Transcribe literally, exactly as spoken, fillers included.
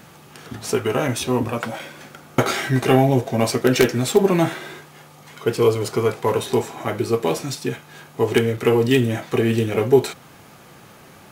Собираем все обратно. Так, микроволновка у нас окончательно собрана. Хотелось бы сказать пару слов о безопасности во время проведения, проведения работ.